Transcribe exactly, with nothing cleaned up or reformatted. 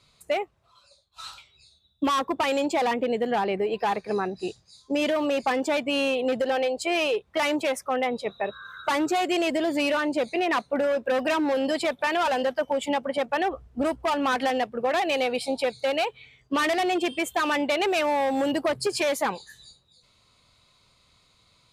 మాకు పైనుంచి ఎలాంటి నిధులు రాలేదు ఈ కార్యక్రమానికి. మీరు మీ పంచాయతీ నిధుల నుంచి క్లెయిమ్ చేసుకోండి అని చెప్పారు. పంచాయతీ నిధులు జీరో అని చెప్పి నేను అప్పుడు ప్రోగ్రామ్ ముందు చెప్పాను, వాళ్ళందరితో కూర్చున్నప్పుడు చెప్పాను, గ్రూప్ కాల్ మాట్లాడినప్పుడు కూడా నేను ఈ విషయం చెప్తేనే మండలం నుంచి ఇప్పిస్తామంటేనే మేము ముందుకు వచ్చి చేసాము.